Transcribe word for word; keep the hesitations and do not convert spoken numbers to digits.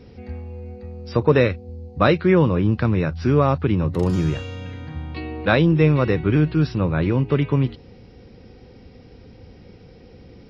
そこで、バイク用のインカムや通話アプリの導入や、ライン 電話で Bluetooth の外音取り込み機